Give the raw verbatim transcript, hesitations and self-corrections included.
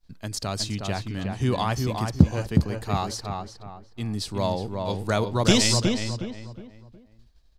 and stars Hugh Jackman, Jackman, who I think who is I perfectly, perfectly cast, cast in this role, role of Robert this, this, this,